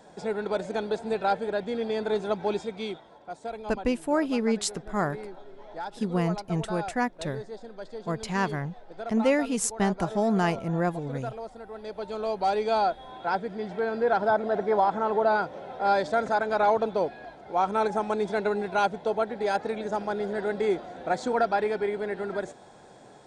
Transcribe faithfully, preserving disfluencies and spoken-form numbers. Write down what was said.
But before he reached the park, he went into a tractor, or tavern, and there he spent the whole night in revelry.